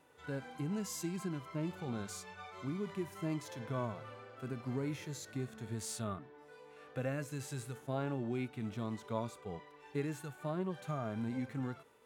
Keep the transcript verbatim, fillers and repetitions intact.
that in this season of thankfulness, we would give thanks to God for the gracious gift of His Son. But as this is the final week in John's Gospel, it is the final time that you can recall